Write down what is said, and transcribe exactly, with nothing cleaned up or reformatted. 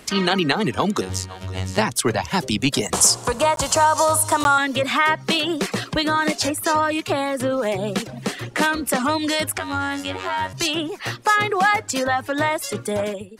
nineteen ninety-nine at HomeGoods. And that's where the happy begins. Forget your troubles, come on, get happy. We're gonna chase all your cares away. Come to HomeGoods, come on, get happy. Find what you love for less today.